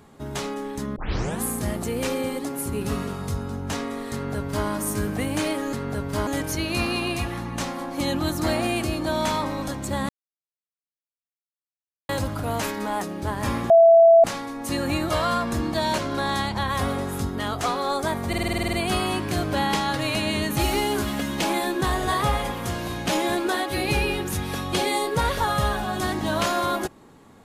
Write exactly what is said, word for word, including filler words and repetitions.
I didn't see the possibility, the possibility. It was waiting all the time. Never crossed my mind till you opened up my eyes. Now all I think about is you in my life, in my dreams, in my heart. I know